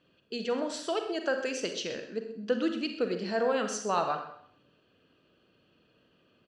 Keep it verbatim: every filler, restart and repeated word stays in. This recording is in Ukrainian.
І йому сотні та тисячі від... дадуть відповідь героям слава.